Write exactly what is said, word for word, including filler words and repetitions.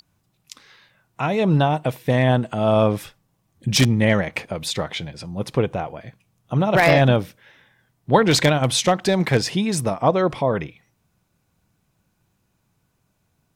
I am not a fan of generic obstructionism. Let's put it that way. I'm not a right. fan of, we're just going to obstruct him because he's the other party.